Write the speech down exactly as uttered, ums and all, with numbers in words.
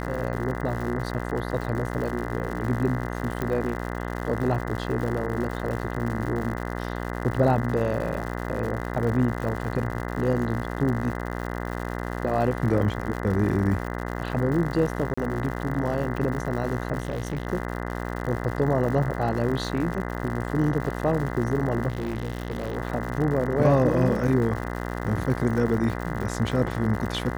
نطلع نسهر فوق السطح مثلا، نجيب لب فول سوداني، نقعد نلعب كوتشينة أنا وولاد خالاتي طول اليوم. كنت بلعب حبابيب لو فاكرها، اللي هي الطوب دي لو عارفها. لا مش عارفها، دي ايه دي؟ الحبابيب دي يا اسطى كنا بنجيب طوب معين كده مثلا عدد خمسة أو ستة، ونحطهم على ظهر على وش ايدك، والمفروض انت ترفعهم وتنزلهم على ظهر ايدك كده، وحبوبة اه اه ايوه انا فاكر اللعبة دي، بس مش عارف ما كنتش فاكر